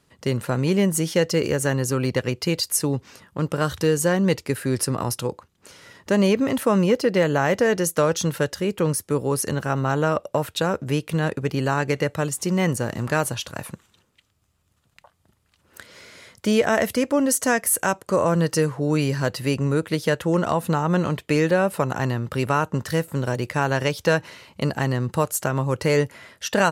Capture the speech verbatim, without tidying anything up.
Den Familien sicherte er seine Solidarität zu und brachte sein Mitgefühl zum Ausdruck. Daneben informierte der Leiter des deutschen Vertretungsbüros in Ramallah, Ofja Wegner, über die Lage der Palästinenser im Gazastreifen. Die AfD-Bundestagsabgeordnete Hui hat wegen möglicher Tonaufnahmen und Bilder von einem privaten Treffen radikaler Rechter in einem Potsdamer Hotel Strafe